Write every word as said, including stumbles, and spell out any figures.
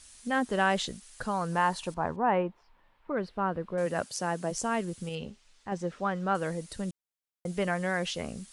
Not that I should call him master by rights, for his father growed up side by side with me, as if one mother had twinned and been our nourishing.